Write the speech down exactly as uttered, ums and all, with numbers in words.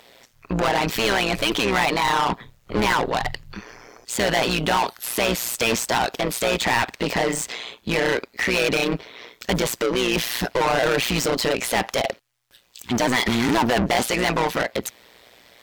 what I'm feeling and thinking right now, now what? So that you don't stay, stay stuck and stay trapped because you're creating a disbelief or a refusal to accept it. It doesn't, it's not the best example for, it's